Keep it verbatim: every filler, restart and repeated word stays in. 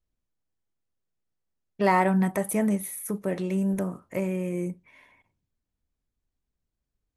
Claro, natación es súper lindo. eh,